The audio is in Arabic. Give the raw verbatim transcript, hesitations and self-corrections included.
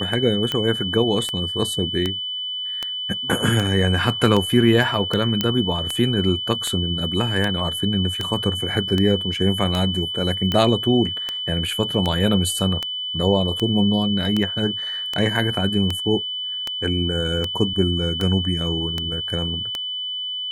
حاجة يا باشا، وهي في الجو أصلا هتتأثر بإيه؟ يعني حتى لو في رياح أو كلام من ده بيبقوا عارفين الطقس من قبلها يعني، وعارفين إن في خطر في الحتة ديت ومش هينفع نعدي وبتاع، لكن ده على طول يعني، مش فترة معينة، مش سنة. ده هو على طول ممنوع إن أي حاجة، أي حاجة تعدي من فوق القطب الجنوبي أو الكلام من ده.